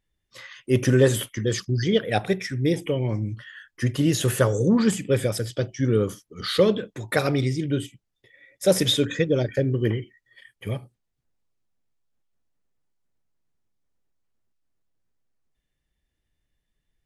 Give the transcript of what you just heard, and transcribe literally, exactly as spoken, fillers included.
Et tu le laisses, tu le laisses rougir. Et après, tu mets ton, tu utilises ce fer rouge, si tu préfères, cette spatule euh, chaude pour caraméliser le dessus. Ça, c'est le secret de la crème brûlée. Tu vois?